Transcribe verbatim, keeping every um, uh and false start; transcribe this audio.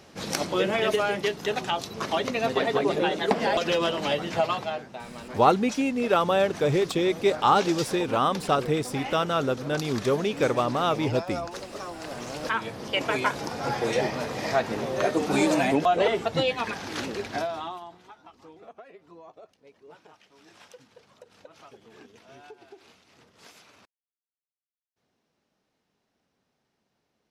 વાલ્મીકીની રામાયણ કહે છે કે આ દિવસે રામ સાથે સીતાના લગ્નની ઉજવણી કરવામાં આવી હતી.